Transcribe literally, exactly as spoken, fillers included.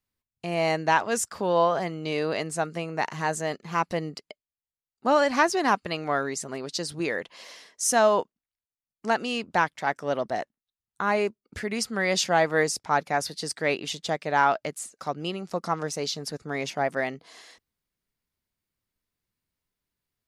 And that was cool and new and something that hasn't happened. Well, it has been happening more recently, which is weird. So let me backtrack a little bit. I produce Maria Shriver's podcast, which is great. You should check it out. It's called Meaningful Conversations with Maria Shriver. And